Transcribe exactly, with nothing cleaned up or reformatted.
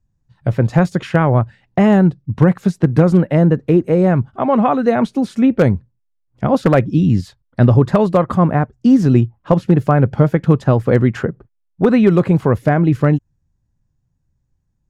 a fantastic shower, and breakfast that doesn't end at eight a.m. I'm on holiday, I'm still sleeping. I also like ease, and the Hotels dot com app easily helps me to find a perfect hotel for every trip. Whether you're looking for a family-friendly